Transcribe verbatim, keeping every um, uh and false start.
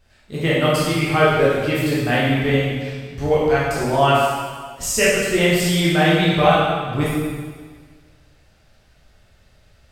Again, not to give you hope that the gifted may be being brought back to life, separate to the M C U maybe, but with